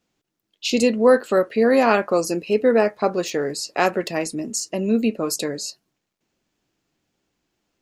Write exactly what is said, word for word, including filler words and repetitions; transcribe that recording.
She did work for periodicals and paperback publishers, advertisements, and movie posters.